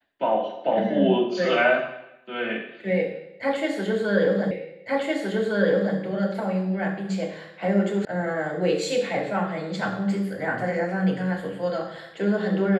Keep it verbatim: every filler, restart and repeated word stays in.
保保护嗯，对。治安，对。对，它确实就是有很它确实就是有很多的噪音污染，并且还有就是，呃，尾气排放很影响空气质量。再加上你刚才所说的，就是很多人